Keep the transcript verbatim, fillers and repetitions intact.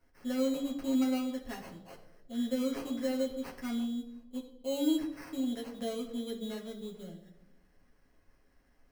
Slowly he came along the passage, and though she dreaded his coming, it almost seemed as though he would never be there.